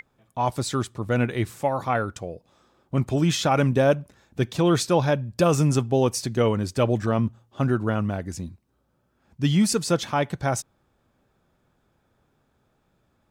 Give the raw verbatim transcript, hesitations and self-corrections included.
Officers prevented a far higher toll. When police shot him dead, the killer still had dozens of bullets to go in his double-drum hundred-round magazine. The use of such high-capacity